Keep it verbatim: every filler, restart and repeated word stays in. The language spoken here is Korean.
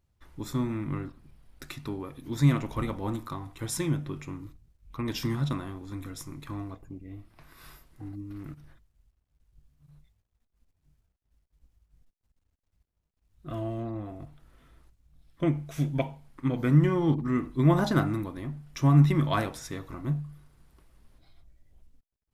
우승을 특히 또 우승이랑 좀 거리가 머니까 결승이면 또 좀 그런 게 중요하잖아요. 우승 결승 경험 같은 게. 음, 어, 그럼 구, 막, 뭐 맨유를 응원하진 않는 거네요? 좋아하는 팀이 아예 없으세요, 그러면?